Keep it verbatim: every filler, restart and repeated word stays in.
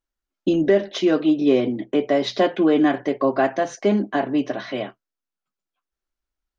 Inbertsiogileen eta estatuen arteko gatazken arbitrajea.